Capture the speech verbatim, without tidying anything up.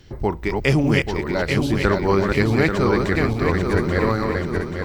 porque es un hecho, es un hecho de que nuestros enfermeros